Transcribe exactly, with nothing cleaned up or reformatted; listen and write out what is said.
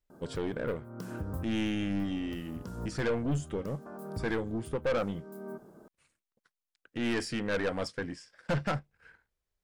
mucho dinero. Y, y sería un gusto, ¿no? Sería un gusto para mí. Y sí, me haría más feliz.